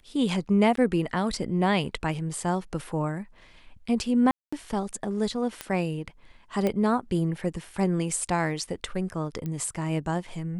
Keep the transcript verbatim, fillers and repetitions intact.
He had never been out at night by himself before, and he might have felt a little afraid had it not been for the friendly stars that twinkled in the sky above him.